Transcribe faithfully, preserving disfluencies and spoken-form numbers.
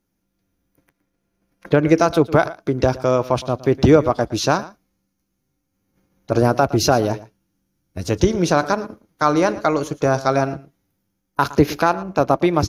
Dan kita coba pindah ke voice note video, apakah bisa? Ternyata bisa ya. Nah, jadi misalkan kalian kalau sudah kalian aktifkan tetapi masih